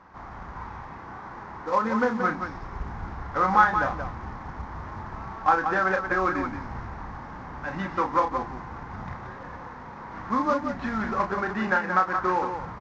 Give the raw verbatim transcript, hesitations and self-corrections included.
The only remembrance, a reminder, are the derelict buildings and heaps of rubble. Who were the Jews of the Medina in Magador?